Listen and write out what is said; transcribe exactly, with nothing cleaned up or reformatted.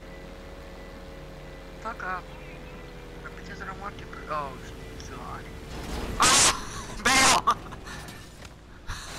Fuck up. Because I don't want to. Oh, God. Oh, bail!